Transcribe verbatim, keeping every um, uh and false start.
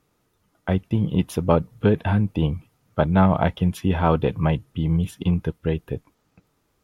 I think it's about bird hunting, but now I can see how that might be misinterpreted.